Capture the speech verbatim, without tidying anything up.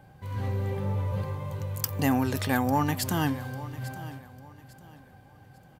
Then we'll declare war next time.